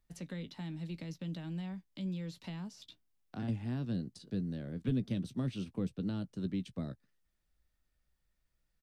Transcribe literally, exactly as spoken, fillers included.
It's a great time. Have you guys been down there in years past? I haven't been there. I've been to Campus Martius, of course, but not to the beach bar.